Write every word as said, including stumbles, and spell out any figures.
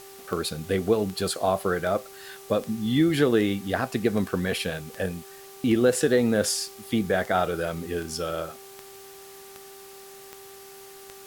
person. They will just offer it up, but usually you have to give them permission, and eliciting this feedback out of them is uh,